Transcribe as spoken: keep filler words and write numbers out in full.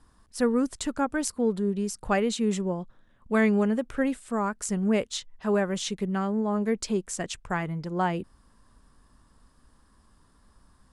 So Ruth took up her school duties quite as usual, wearing one of the pretty frocks in which, however, she could no longer take such pride and delight.